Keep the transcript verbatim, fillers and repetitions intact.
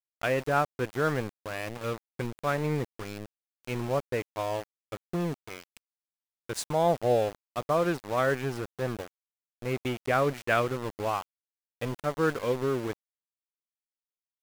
I adopt the German plan of confining the queen in what they call a queen cage. The small hole, about as large as a thimble, may be gouged out of a block, and covered over with